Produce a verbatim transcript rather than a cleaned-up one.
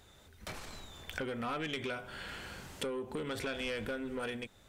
अगर ना भी निकला तो कोई मसला नहीं है, गन हमारी